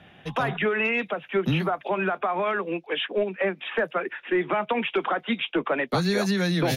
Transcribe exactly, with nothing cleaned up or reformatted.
Pas gueuler parce que mmh. tu vas prendre la parole. On, on, c'est vingt ans que je te pratique, je te connais pas. Vas-y, vas-y, vas-y. Donc,